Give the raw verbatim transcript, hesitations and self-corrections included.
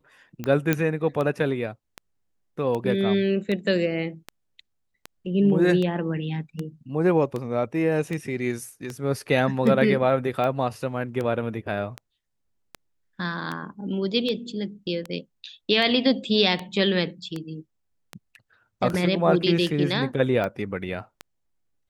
गलती से इनको पता चल गया तो हो गया काम। हम्म फिर तो गए। लेकिन मुझे मूवी यार बढ़िया थी। मुझे बहुत पसंद आती है ऐसी सीरीज जिसमें स्कैम वगैरह के बारे में दिखाया, मास्टरमाइंड के बारे में दिखाया हो। हाँ मुझे भी अच्छी लगती है उसे। ये वाली तो थी, एक्चुअल में अच्छी थी। जब अक्षय मैंने कुमार पूरी की देखी सीरीज ना। निकल ही आती है बढ़िया।